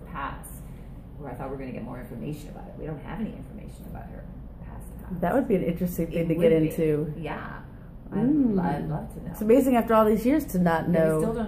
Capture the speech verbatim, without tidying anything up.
past, where I thought we were going to get more information about it. We don't have any information about her past past. That would be an interesting thing it to get be. into. Yeah. I'd, mm. I'd love to know. It's amazing after all these years to not know. We still don't